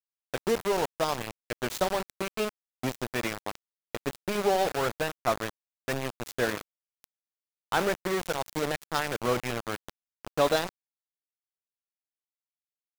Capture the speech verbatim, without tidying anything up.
A good rule of thumb is if there's someone speaking, use the video one. If it's B-roll or event coverage, then use the stereo. I'm Rick Hughes, and I'll see you next time at Rhodes University. Until then,